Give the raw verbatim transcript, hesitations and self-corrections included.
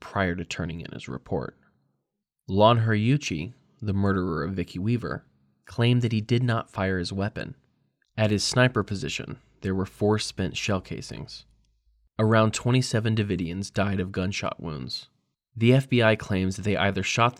prior to turning in his report. Lon Horiuchi, the murderer of Vicki Weaver, claimed that he did not fire his weapon. At his sniper position, there were four spent shell casings. Around twenty-seven Davidians died of gunshot wounds. The F B I claims that they either shot